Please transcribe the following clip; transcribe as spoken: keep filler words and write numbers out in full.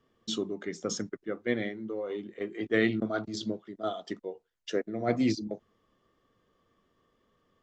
che sta sempre più avvenendo ed è il nomadismo climatico, cioè il nomadismo